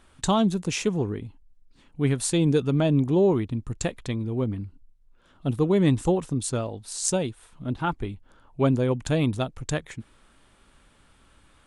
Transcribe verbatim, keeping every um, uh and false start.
times of the chivalry, we have seen that the men gloried in protecting the women, and the women thought themselves safe and happy when they obtained that protection.